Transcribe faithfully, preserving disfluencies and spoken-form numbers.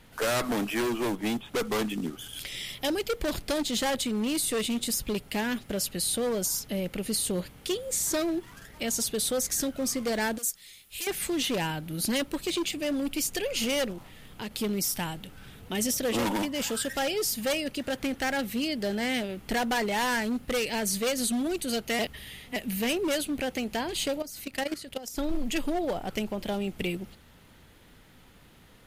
Bom dia aos ouvintes da Band News. É muito importante já de início a gente explicar para as pessoas, é, professor, quem são essas pessoas que são consideradas refugiados, né? Porque a gente vê muito estrangeiro aqui no estado, mas estrangeiro uhum. que deixou seu país, veio aqui para tentar a vida, né? Trabalhar, empre... às vezes muitos até é, vêm mesmo para tentar, chegam a ficar em situação de rua até encontrar um emprego.